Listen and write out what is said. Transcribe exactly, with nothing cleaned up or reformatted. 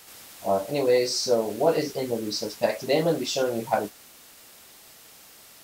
Uh, anyways, so what is in the resource pack? Today I'm going to be showing you how to